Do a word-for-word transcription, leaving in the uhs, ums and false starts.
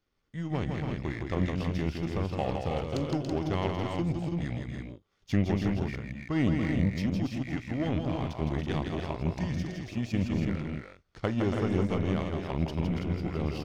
亿万演唱会当地时间十三号在欧洲国家卢森堡闭幕。经过审议，贝宁经不起斯旺达成为亚投行第九批新成员。开业三年半的亚投行成员数量是